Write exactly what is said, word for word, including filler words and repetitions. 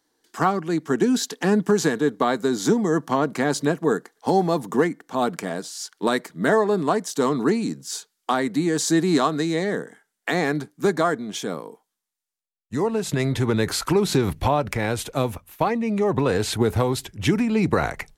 Proudly produced and presented by the Zoomer Podcast Network, home of great podcasts like Marilyn Lightstone Reads, Idea City on the Air, and The Garden Show. You're listening to an exclusive podcast of Finding Your Bliss with host Judy Liebrack.